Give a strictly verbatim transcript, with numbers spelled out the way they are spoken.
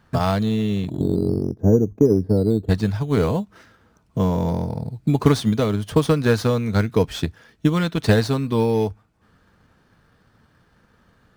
많이 그 자유롭게 의사를 개진하고요. 어 뭐 그렇습니다. 그래서 초선, 재선 가릴 거 없이 이번에 또 재선도